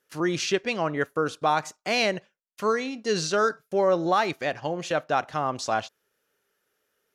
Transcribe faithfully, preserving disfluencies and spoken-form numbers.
free shipping on your first box, and free dessert for life at homechef dot com slash